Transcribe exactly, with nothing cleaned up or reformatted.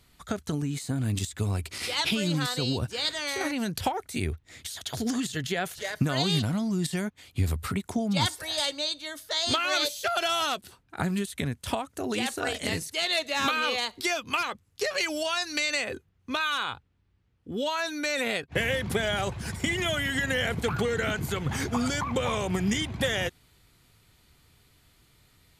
walk up to Lisa and I just go like, Jeffrey, hey, Lisa, honey, what? Dinner. She not even talk to you. You're such a loser, Jeff. Jeffrey? No, you're not a loser. You have a pretty cool Jeffrey, mustache. I made your favorite. Mom, shut up. I'm just going to talk to Lisa. Jeffrey, and there's dinner down Mom, here. Give, Mom, give me one minute. Ma, one minute. Hey, pal, you know you're going to have to put on some lip balm and eat that.